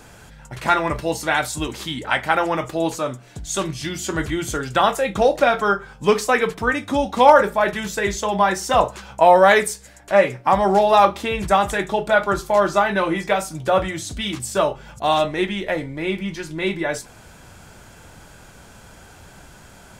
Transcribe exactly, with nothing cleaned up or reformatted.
I kind of want to pull some absolute heat. I kind of want to pull some some juicer magoosers. Daunte Culpepper looks like a pretty cool card if I do say so myself. All right. Hey, I'm a rollout king. Daunte Culpepper, as far as I know, he's got some W speed. So uh, maybe, hey, maybe, just maybe I...